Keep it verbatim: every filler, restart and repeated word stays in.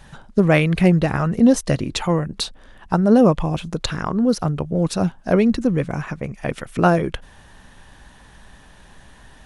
The rain came down in a steady torrent, and the lower part of the town was under water owing to the river having overflowed.